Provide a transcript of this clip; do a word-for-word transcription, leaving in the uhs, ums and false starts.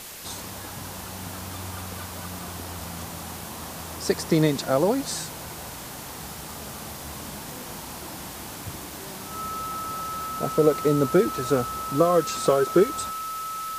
sixteen inch alloys. Have a look in the boot. It's a large size boot.